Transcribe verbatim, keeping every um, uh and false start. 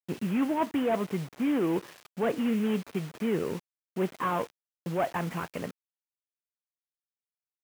You won't be able to do what you need to do without what I'm talking about.